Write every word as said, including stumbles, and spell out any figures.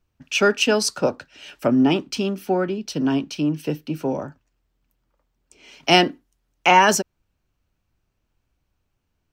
Churchill's cook from nineteen forty to nineteen fifty-four. And as